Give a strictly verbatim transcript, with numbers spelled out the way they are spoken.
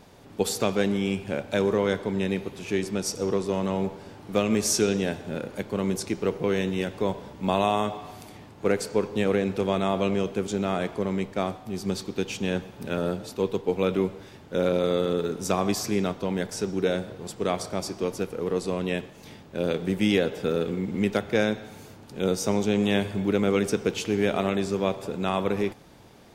postavení euro jako měny, protože jsme s eurozónou velmi silně ekonomicky propojení jako malá, proexportně orientovaná, velmi otevřená ekonomika. My jsme skutečně z tohoto pohledu závislí na tom, jak se bude hospodářská situace v eurozóně vyvíjet. My také samozřejmě budeme velice pečlivě analyzovat návrhy